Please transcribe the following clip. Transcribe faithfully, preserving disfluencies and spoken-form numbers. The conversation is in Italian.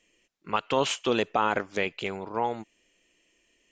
Ma tosto le parve che un rombo